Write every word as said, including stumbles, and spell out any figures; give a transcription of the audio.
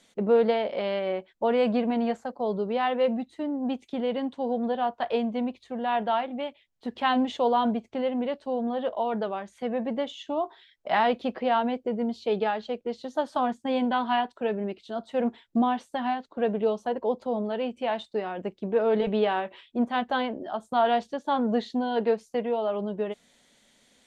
böyle e, oraya girmenin yasak olduğu bir yer ve bütün bitkilerin tohumları, hatta endemik türler dahil ve tükenmiş olan bitkilerin bile tohumları orada var. Sebebi de şu: eğer ki kıyamet dediğimiz şey gerçekleşirse sonrasında yeniden hayat kurabilmek için, atıyorum Mars'ta hayat kurabiliyor olsaydık o tohumlara ihtiyaç duyardık gibi, öyle bir yer. İnternetten aslında araştırırsan dışını gösteriyorlar, onu göre.